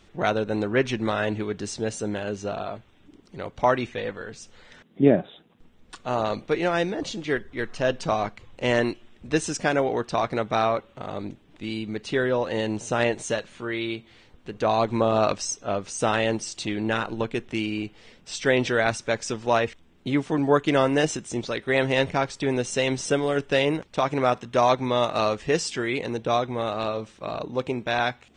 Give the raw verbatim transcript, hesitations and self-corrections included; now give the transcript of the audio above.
rather than the rigid mind who would dismiss them as, uh, you know, party favors. Yes. Um, but, you know, I mentioned your, your TED Talk, and this is kind of what we're talking about, um, the material in Science Set Free, the dogma of, of science to not look at the stranger aspects of life. You've been working on this. It seems like Graham Hancock's doing the same similar thing, talking about the dogma of history and the dogma of uh, looking back